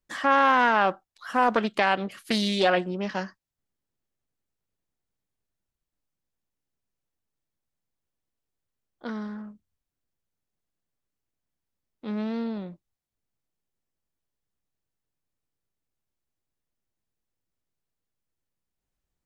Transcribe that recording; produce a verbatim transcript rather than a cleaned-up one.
ค่าค่าบริการฟรีอะไรอย่างนี้ไหมคะอ่าอืม